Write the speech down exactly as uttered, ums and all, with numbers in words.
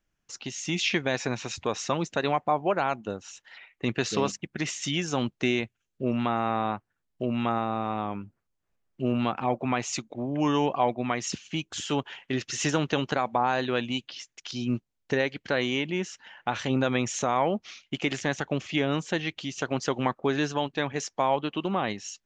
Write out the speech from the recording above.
que, se estivessem nessa situação, estariam apavoradas. Tem pessoas Sim. que precisam ter uma, uma, uma, algo mais seguro, algo mais fixo. Eles precisam ter um trabalho ali que, que entregue para eles a renda mensal e que eles tenham essa confiança de que, se acontecer alguma coisa, eles vão ter um respaldo e tudo mais.